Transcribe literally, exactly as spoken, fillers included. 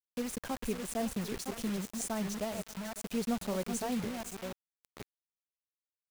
Here is a copy of the sentence which the king is to sign today, if he has not already signed it.